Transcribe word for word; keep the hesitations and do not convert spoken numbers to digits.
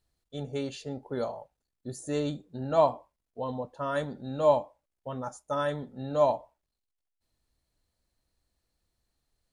in Haitian Creole. You say no one more time, no. One last time, no.